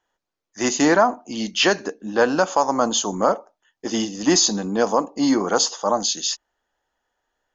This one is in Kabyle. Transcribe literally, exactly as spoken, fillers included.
Di tira, yeǧǧa-d Lalla Faḍma n Sumer d yidlisen niḍen i yura s tefṛensist.